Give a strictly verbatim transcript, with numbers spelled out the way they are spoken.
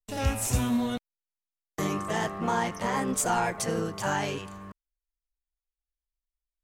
that someone think that my pants are too tight.